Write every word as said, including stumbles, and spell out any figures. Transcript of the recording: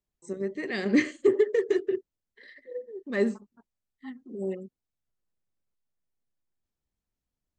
Sou veterana. Mas, é.